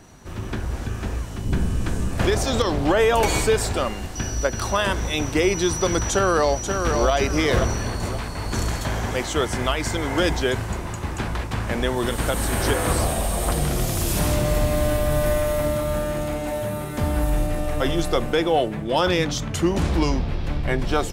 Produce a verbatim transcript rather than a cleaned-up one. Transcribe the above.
This is a rail system. The clamp engages the material right here. Make sure it's nice and rigid, and then we're gonna cut some chips. I used a big old one inch tube flute and just